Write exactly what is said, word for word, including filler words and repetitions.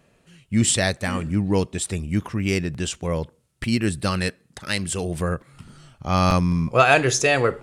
You sat down, you wrote this thing, you created this world. Peter's done it times over. Um, well, I understand where